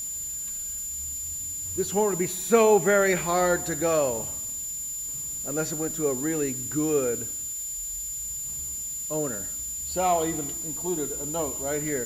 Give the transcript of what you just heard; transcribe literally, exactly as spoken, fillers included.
This horn would be so very hard to go unless it went to a really good owner. Sal even included a note right here.